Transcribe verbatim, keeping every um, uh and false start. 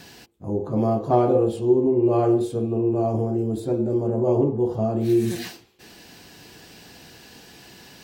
أو كما قال رسول الله صلى الله عليه وسلم رواه البخاري.